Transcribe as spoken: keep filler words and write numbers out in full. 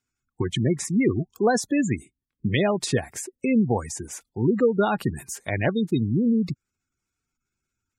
which makes you less busy. Mail checks, invoices, legal documents, and everything you need to